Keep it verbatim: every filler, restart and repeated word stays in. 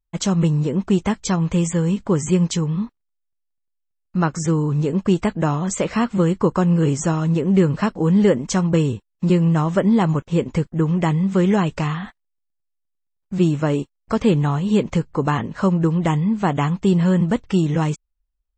cho mình những quy tắc trong thế giới của riêng chúng. Mặc dù những quy tắc đó sẽ khác với của con người do những đường khác uốn lượn trong bể, nhưng nó vẫn là một hiện thực đúng đắn với loài cá. Vì vậy, có thể nói hiện thực của bạn không đúng đắn và đáng tin hơn bất kỳ loài